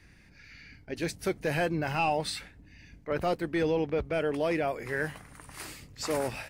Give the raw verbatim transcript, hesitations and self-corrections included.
I just took the head in the house, but I thought there'd be a little bit better light out here. So